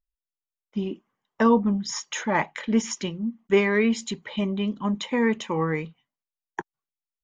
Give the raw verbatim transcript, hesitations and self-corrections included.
The album's track listing varies depending on territory.